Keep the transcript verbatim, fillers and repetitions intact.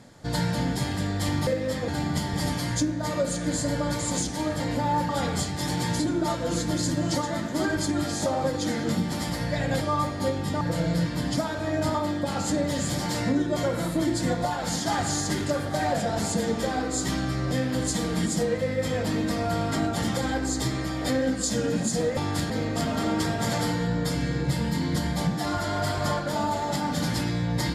Two lovers kissing amongst the screwing car night. Two lovers kissing and trying to put into solitude. Getting along with nothing, driving on buses. We look at fruity about stress. See the bears, I say that's entertainment. That's entertainment.